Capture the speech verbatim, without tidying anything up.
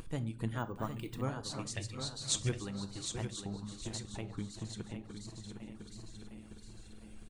Then you can have a bucket to earnestly studies, scribbling with his pencil and piece of paper.